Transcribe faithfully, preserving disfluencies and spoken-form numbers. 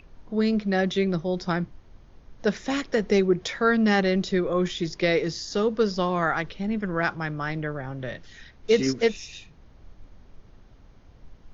wink, nudging the whole time. The fact that they would turn that into, oh, she's gay, is so bizarre. I can't even wrap my mind around it. It's she, it's.